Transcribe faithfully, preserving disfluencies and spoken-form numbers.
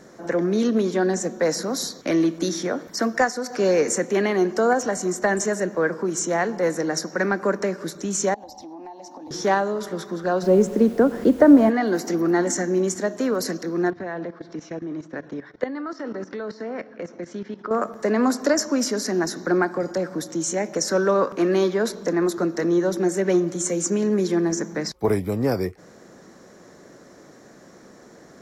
cuatro mil millones de pesos en litigio. Son casos que se tienen en todas las instancias del Poder Judicial, desde la Suprema Corte de Justicia, los tribunales colegiados, los juzgados de distrito y también en los tribunales administrativos, el Tribunal Federal de Justicia Administrativa. Tenemos el desglose específico. Tenemos tres juicios en la Suprema Corte de Justicia, que solo en ellos tenemos contenidos más de veintiséis mil millones de pesos. Por ello añade